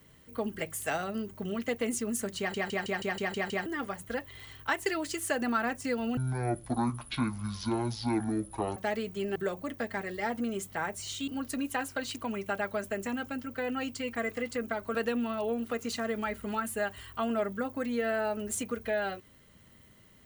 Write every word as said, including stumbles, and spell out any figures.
complexă, cu multe tensiuni sociale. Dumneavoastră ați reușit să demarați un proiect ce vizează locatarii din blocuri pe care le administrați și mulțumiți astfel și comunitatea constanțeană, pentru că noi cei care trecem pe acolo vedem o înfățișare mai frumoasă a unor blocuri. Sigur că